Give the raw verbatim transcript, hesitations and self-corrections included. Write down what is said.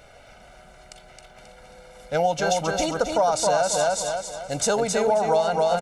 And we'll just, and we'll repeat, just repeat the process, the process until we until do we our do run. run.